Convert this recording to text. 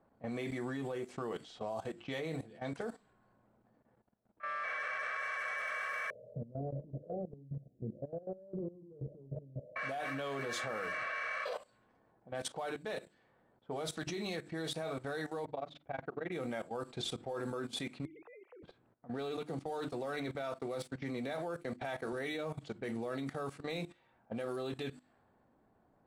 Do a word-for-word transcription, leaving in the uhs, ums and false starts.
and maybe relay through it. So I'll hit J and hit enter. That node is heard. And that's quite a bit. So West Virginia appears to have a very robust packet radio network to support emergency communications. I'm really looking forward to learning about the West Virginia network and packet radio. It's a big learning curve for me. I never really did